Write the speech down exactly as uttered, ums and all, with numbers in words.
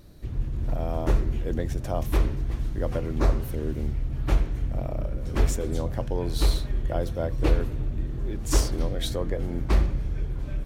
uh, it makes it tough. We got better than that in the third, and uh, they said, you know, a couple of those guys back there, it's, you know, they're still getting